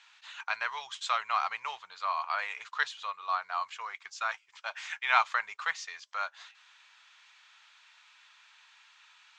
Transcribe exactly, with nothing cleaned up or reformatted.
And they're all so nice. I mean, Northerners are. I mean, if Chris was on the line now, I'm sure he could say, but you know how friendly Chris is. But